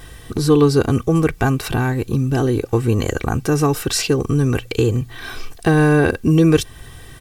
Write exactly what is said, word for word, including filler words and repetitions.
zullen ze een onderpand vragen in België of in Nederland. Dat is al verschil nummer één. Uh, nummer